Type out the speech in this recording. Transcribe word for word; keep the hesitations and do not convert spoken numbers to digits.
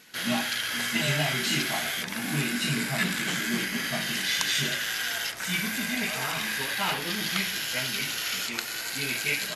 那目前按照计划，我们会尽快就是为武汉进行实施。起步至今的情况是说，大楼的陆基础将严守施修，因为牵扯到